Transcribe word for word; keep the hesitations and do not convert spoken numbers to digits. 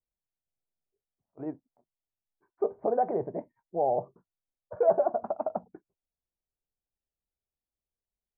それ、そ、それだけですね。もう